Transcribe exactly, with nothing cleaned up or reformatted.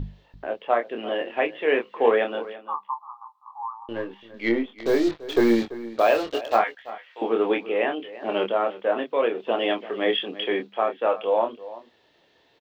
attacked in the heights area of Corry, and is used to two violent attacks over the weekend, and I'd asked anybody with any information to pass that on.